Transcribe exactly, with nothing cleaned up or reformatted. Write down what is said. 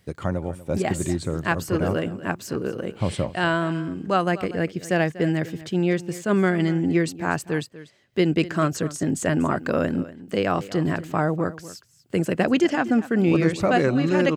the carnival festivities yes, are, absolutely, are put out? Absolutely. How so? Um, well, like like you've said, I've been there fifteen years this summer, and in years past, there's been big concerts in San Marco, and they often had fireworks, things like that. We did have them for New well, Year's, but we've had a